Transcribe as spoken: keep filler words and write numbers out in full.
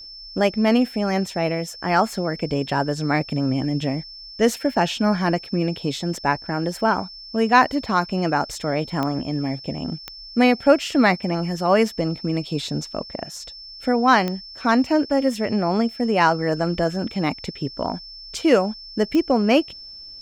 Like many freelance writers, I also work a day job as a marketing manager. This professional had a communications background as well. We got to talking about storytelling in marketing. My approach to marketing has always been communications focused. For one, content that is written only for the algorithm doesn't connect to people. Two, the people making